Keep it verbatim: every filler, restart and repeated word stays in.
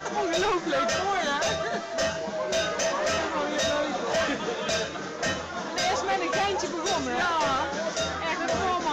Porque lo fleitona. Er is met een geintje begonnen. Ja. Echt een